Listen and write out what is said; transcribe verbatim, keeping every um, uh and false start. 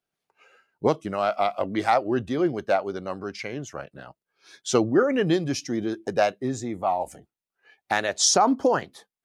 Look, you know, I, I, we have, we're dealing with that with a number of chains right now. So we're in an industry to, that is evolving. And at some point,